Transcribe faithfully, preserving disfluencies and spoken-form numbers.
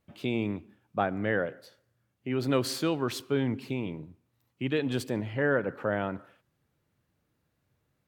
king by merit. He was no silver spoon king. He didn't just inherit a crown.